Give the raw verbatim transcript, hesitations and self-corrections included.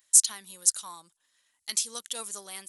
This time he was calm, and he looked over the landscape.